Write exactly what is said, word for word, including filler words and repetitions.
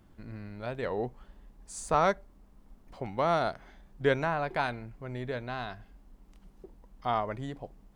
อืมแล้วเดี๋ยวสักผมว่าเดือนหน้าละกันวันนี้เดือนหน้าอ่าวันที่ยี่สิบหก